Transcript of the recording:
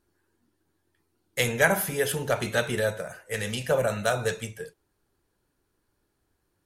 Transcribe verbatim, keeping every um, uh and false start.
En Garfi és un capità pirata, enemic abrandat de Peter.